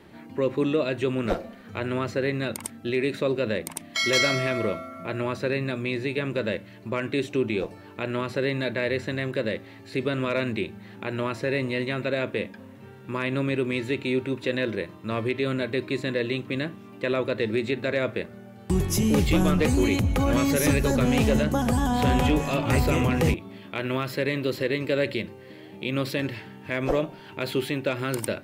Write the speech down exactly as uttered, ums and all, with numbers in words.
प्रफुल्ल और जमुना और नवा सेरेन लिरिक्स ऑल कदाय लेदाम हेम्ब्रम और नवा सेरेन म्यूजिक एम कदाय बांटी स्टूडियो और नवा सेरेन डायरेक्शन एम कदाय शिबन मारांडी और नवा सेरेन नेल जाम दारे आपे माइनो मेरू म्यूजिक यूट्यूब चैनल रे नवा वीडियो ना डिस्क्रिप्शन रे लिंक मिना चलाव काते विजिट दारे आपे उची बांधे कुड़ी नवा सेरेन रे को कमी कदा संजू और आशा मांडी और नवा सेरेन दो सेरेन कदा किन इनोसेंट हेम्ब्रम और सुसिंता हांसदा